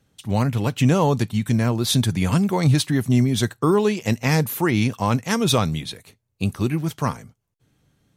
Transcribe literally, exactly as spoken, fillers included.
Wanted to let you know that you can now listen to The Ongoing History of New Music early and ad-free on Amazon Music, included with Prime.